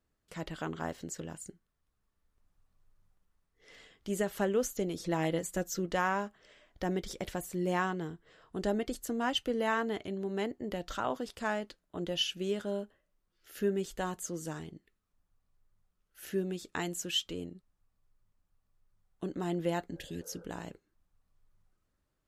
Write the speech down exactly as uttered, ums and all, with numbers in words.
heranreifen zu lassen. Dieser Verlust, den ich leide, ist dazu da, damit ich etwas lerne und damit ich zum Beispiel lerne, in Momenten der Traurigkeit und der Schwere für mich da zu sein, für mich einzustehen und meinen Werten treu zu bleiben.